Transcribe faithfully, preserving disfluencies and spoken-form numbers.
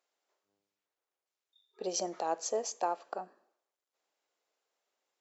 Презентация ставка.